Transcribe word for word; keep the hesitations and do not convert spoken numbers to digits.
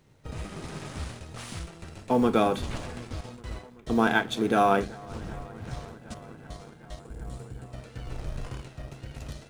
Oh my god. I might actually die.